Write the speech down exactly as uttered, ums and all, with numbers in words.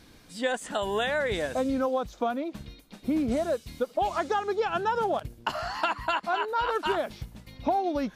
Just hilarious. And you know what's funny? He hit it. The, oh, I got him again. Another one. Another fish. Holy